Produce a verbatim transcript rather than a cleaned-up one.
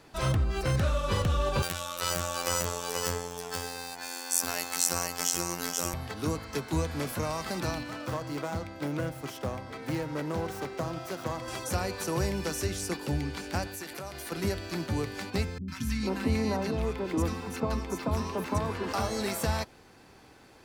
Sniker, Sniker, Stunden da. Schaut der Bub mir fragend an, kann die Welt nicht mehr verstehen, wie man nur so tanzen kann. Sagt so ihm, das ist so cool, hat sich grad verliebt in Bub. Nicht für seine Jeden, alle sagen